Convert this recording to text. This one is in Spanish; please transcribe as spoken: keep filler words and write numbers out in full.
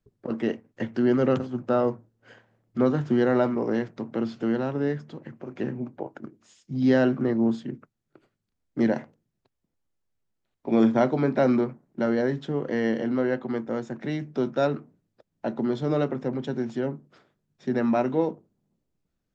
porque estoy viendo los resultados. No te estuviera hablando de esto, pero si te voy a hablar de esto es porque es un potencial negocio. Mira, como te estaba comentando, le había dicho, eh, él me había comentado esa cripto y tal. Al comienzo no le presté mucha atención. Sin embargo,